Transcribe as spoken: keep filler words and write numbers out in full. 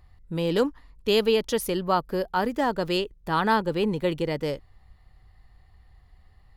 மேலும், தேவையற்ற செல்வாக்கு அரிதாகவே தானாகவே நிகழ்கிறது.